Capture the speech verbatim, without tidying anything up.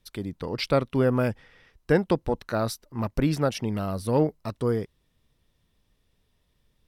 kedy to odštartujeme. Tento podcast má príznačný názov a to je